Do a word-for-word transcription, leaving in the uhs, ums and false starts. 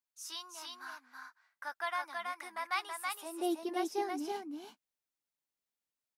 新年も心の向くままに進んでいきましょうね。